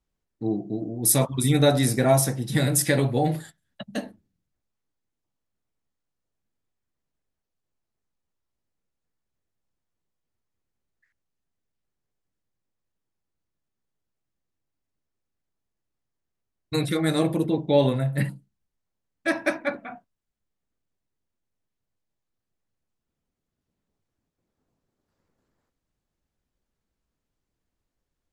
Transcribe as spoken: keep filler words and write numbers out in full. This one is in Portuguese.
O, o, o saborzinho da desgraça que tinha antes, que era o bom. Não tinha o menor protocolo, né?